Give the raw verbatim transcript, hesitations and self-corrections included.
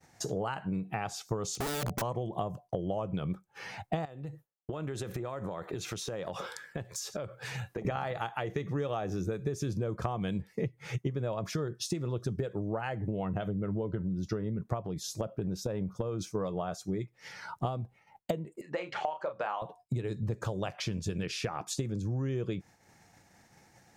Latin asks for a small bottle of laudanum and wonders if the aardvark is for sale. And so the guy, I, I think, realizes that this is no common, even though I'm sure Stephen looks a bit rag-worn, having been woken from his dream and probably slept in the same clothes for a last week. Um, and they talk about, you know, the collections in this shop. Stephen's really